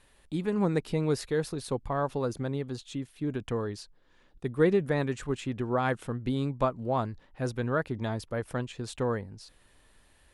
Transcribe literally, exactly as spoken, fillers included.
Even when the king was scarcely so powerful as many of his chief feudatories, the great advantage which he derived from being but one has been recognized by French historians.